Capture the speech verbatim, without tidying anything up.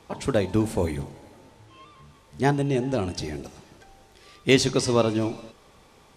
What should I do for you? ഞാൻ തന്നെ എന്താണ് ചെയ്യേണ്ടത്? യേശു ക്രിസ്തു പറഞ്ഞു,